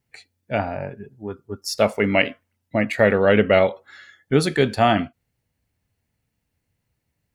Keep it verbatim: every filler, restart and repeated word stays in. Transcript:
uh, with, with stuff we might, might try to write about. It was a good time.